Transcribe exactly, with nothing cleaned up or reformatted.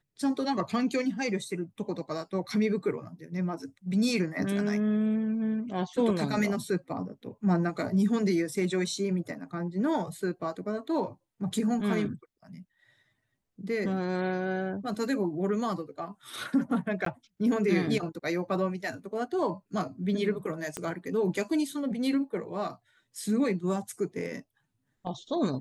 ちゃんとなんか環境に配慮してるとことかだと紙袋なんだよね。まず、ビニールのやつがない。うーん。あ、ちょっと高めのスーパーだと。まあなんか日本でいう成城石井みたいな感じのスーパーとかだと、まあ基本紙袋だね。うん、で、まあ例えばウォルマートとか、なんか日本でいうイオンとかヨーカドーみたいなとこだと、まあビニール袋のやつがあるけど、逆にそのビニール袋はすごい分厚くて、あ、そうなの？